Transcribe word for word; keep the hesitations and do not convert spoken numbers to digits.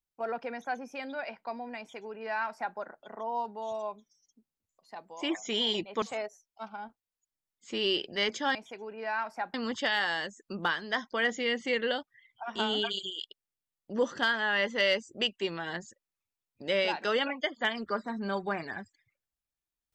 Por lo que me estás diciendo, es como una inseguridad, o sea, por robo, o sea, por Sí, sí, por, leches, ajá. sí, de hecho hay Una inseguridad, o sea, muchas bandas, por así decirlo, ajá, y buscan a veces víctimas, eh, que claro. obviamente están en cosas no buenas.